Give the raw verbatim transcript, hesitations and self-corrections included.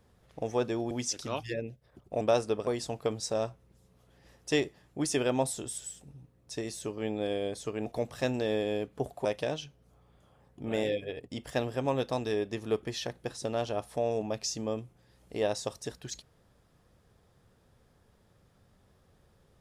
On voit de où est-ce qu'ils D'accord? viennent. On base de pourquoi ils sont comme ça. Tu sais, oui, c'est vraiment su- su- tu sais, sur une, euh, sur une comprenne euh, pourquoi la cage, Ouais. mais euh, ils prennent vraiment le temps de développer chaque personnage à fond au maximum et à sortir tout ce qui